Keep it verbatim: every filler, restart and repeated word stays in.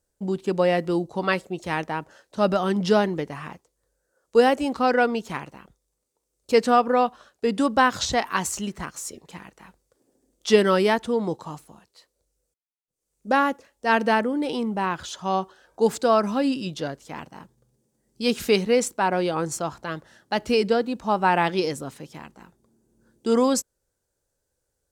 بود که باید به او کمک می کردم تا به آن جان بدهد. باید این کار را می کردم. کتاب را به دو بخش اصلی تقسیم کردم. جنایت و مکافات. بعد در درون این بخش ها گفتارهایی ایجاد کردم. یک فهرست برای آن ساختم و تعدادی پاورقی اضافه کردم. درست